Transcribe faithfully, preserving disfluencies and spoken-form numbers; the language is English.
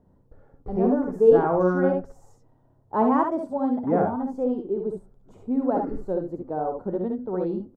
Another vape sour. tricks. I had this one, yeah. I want to say it was two episodes ago, could have been three.